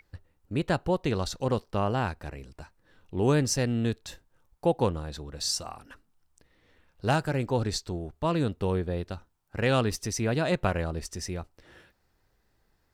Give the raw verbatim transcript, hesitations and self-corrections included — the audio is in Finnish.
Mitä potilas odottaa lääkäriltä? Luen sen nyt kokonaisuudessaan. Lääkärin kohdistuu paljon toiveita, realistisia ja epärealistisia.